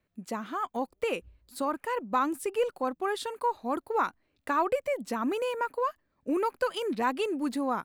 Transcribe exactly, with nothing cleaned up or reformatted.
ᱡᱟᱦᱟᱸ ᱚᱠᱛᱮ ᱥᱚᱨᱠᱟᱨ ᱵᱟᱝ ᱥᱤᱜᱤᱞ ᱠᱚᱨᱯᱳᱨᱮᱥᱚᱱ ᱠᱚ ᱦᱚᱲ ᱠᱚᱣᱟᱜ ᱠᱟᱹᱣᱰᱤᱛᱮ ᱡᱟᱹᱢᱤᱱᱮ ᱮᱢᱟ ᱠᱚᱣᱟ ᱩᱱ ᱚᱠᱛᱚ ᱤᱧ ᱨᱟᱹᱜᱤᱧ ᱵᱩᱡᱷᱟᱹᱣᱟ ᱾